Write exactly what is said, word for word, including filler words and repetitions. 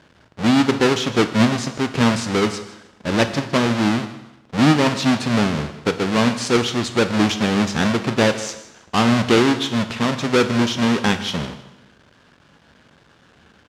We, the Bolshevik municipal councillors, elected by you, we want you to know that the Right Socialist Revolutionaries and the cadets are engaged in counter-revolutionary action.